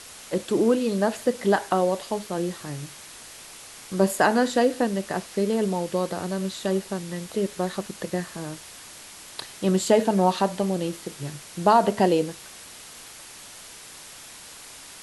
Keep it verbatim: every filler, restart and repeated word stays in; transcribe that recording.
تقولي لنفسك لأ واضحة وصريحة يعني. بس انا شايفة انك قفلي الموضوع ده، انا مش شايفة ان انت رايحة في اتجاه، يعني مش شايفة ان هو حد مناسب يعني بعد كلامك.